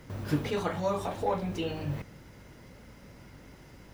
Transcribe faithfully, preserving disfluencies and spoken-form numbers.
คือพี่ขอโทษขอโทษจริงๆ